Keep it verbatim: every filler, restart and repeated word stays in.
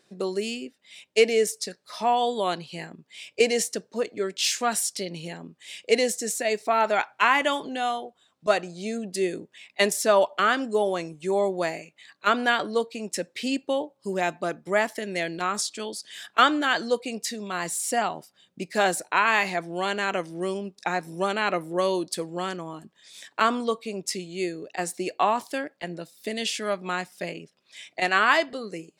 believe. It is to call on him. It is to put your trust in him. It is to say, Father, I don't know, but you do. And so I'm going your way. I'm not looking to people who have but breath in their nostrils. I'm not looking to myself because I have run out of room. I've run out of road to run on. I'm looking to you as the author and the finisher of my faith. And I believe